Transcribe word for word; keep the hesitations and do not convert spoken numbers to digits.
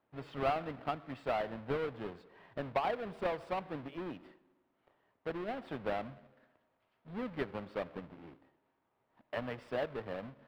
the surrounding countryside and villages and buy themselves something to eat. But he answered them, you give them something to eat. And they said to him,